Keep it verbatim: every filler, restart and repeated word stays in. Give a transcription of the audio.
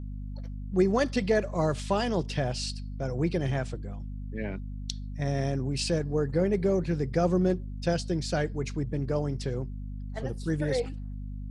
we went to get our final test about a week and a half ago. Yeah. And we said, we're going to go to the government testing site, which we've been going to and for the previous. Free.